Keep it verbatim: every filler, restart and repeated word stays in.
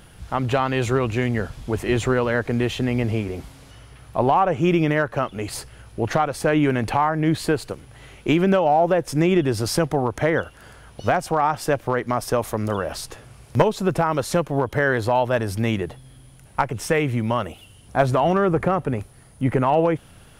I'm John Israel Junior with Israel Air Conditioning and Heating. A lot of heating and air companies will try to sell you an entire new system, even though all that's needed is a simple repair. Well, that's where I separate myself from the rest. Most of the time, a simple repair is all that is needed. I could save you money. As the owner of the company, you can always